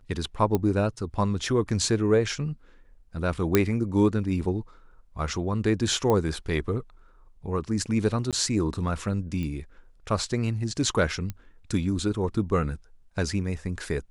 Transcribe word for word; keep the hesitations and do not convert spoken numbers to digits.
It is probably that, upon mature consideration, and after weighing the good and evil, I shall one day destroy this paper, or at least leave it under seal to my friend D, trusting in his discretion to use it or to burn it, as he may think fit.